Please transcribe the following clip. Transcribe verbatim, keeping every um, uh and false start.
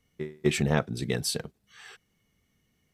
happens against him.